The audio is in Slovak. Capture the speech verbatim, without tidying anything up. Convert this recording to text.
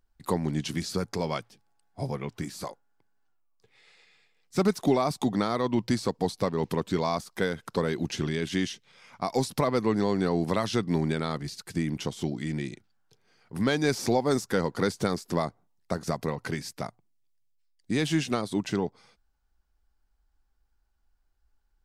Komu nič vysvetľovať, hovoril Tiso. Sebeckú lásku k národu Tiso postavil proti láske, ktorej učil Ježiš, a ospravedlnil ňou vražednú nenávisť k tým, čo sú iní. V mene slovenského kresťanstva tak zaprel Krista. Ježiš nás učil